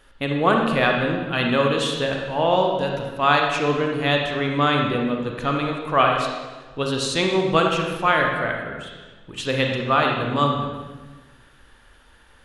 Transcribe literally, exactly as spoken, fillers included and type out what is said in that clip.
In one cabin, I noticed that all that the five children had to remind them of the coming of Christ was a single bunch of firecrackers, which they had divided among them.